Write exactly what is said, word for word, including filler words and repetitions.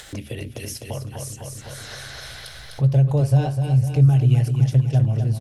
diferentes formas. Otra cosa es que María escucha el clamor de su